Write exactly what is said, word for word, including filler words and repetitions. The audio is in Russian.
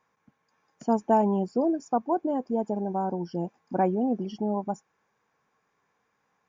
Создание зоны, свободной от ядерного оружия, в районе Ближнего Востока.